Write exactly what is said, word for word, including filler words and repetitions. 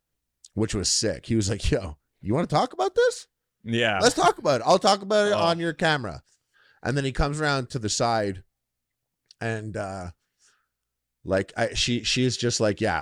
which was sick. He was like, yo, you want to talk about this? Yeah. Let's talk about it. I'll talk about it oh. on your camera. And then he comes around to the side and uh, like I, she, she is just like, yeah,